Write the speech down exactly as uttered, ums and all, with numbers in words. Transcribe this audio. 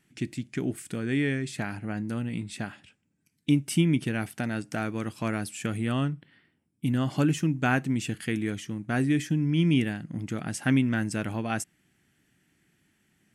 که تیکه افتاده شهروندان این شهر. این تیمی که رفتن از دربار خوارزمشاهیان، اینا حالشون بد میشه، خیلیاشون بعضیاشون میمیرن اونجا از همین منظره ها و از